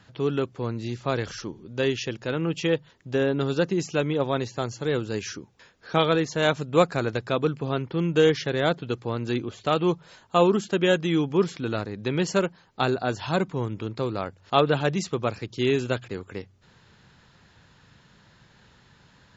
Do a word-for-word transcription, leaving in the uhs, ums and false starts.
ټول پونځي فارغ شو د شل کلنو چې د نهضت اسلامي افغانستان سره یو ځای شو. ښاغلی سیاف دوه کاله د کابل پوهنتون د شریعتو د پوهنځي استادو او وروسته بیا د یو بورس له لارې د مصر الازهر پوهنتون ته ولاړ او د حدیث په برخه کې زده کړې وکړې.